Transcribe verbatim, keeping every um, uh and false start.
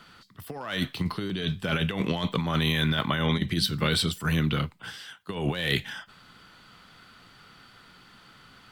before I concluded that I don't want the money and that my only piece of advice is for him to go away,